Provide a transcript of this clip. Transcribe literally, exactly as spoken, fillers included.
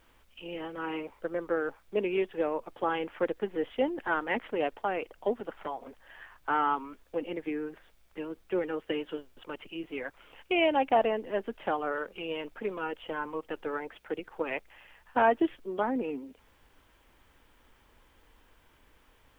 And I remember many years ago applying for the position. Um, actually, I applied over the phone um, when interviews, you know, during those days was much easier. And I got in as a teller and pretty much uh, moved up the ranks pretty quick, uh, just learning